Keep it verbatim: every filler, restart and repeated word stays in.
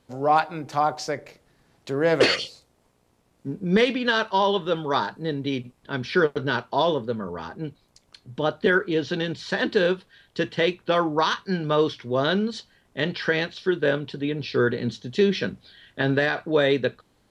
rotten, toxic derivatives. Maybe not all of them rotten. Indeed, I'm sure not all of them are rotten. But there is an incentive to take the rottenmost ones and transfer them to the insured institution. And that way, the